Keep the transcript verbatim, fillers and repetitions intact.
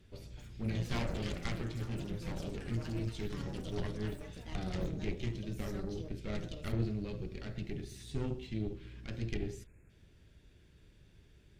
When I saw all the advertisements, when I saw all the influencers and all the bloggers um, get gifted designer with this bag, I was in love with it. I think it is so cute. I think it is